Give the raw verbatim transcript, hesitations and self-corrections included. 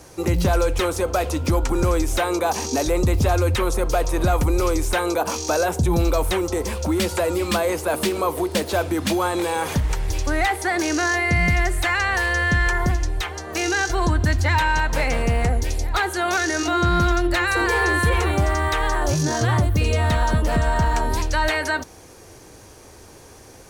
Nde chalo chonse bati job no isanga nalende chalo chonse bati love no isanga balasti ungafunde kuyesa ni maesa fima vuta chabe bwana kuyesa ni maesa fima vuta chabe also on monga na life yanga kaleza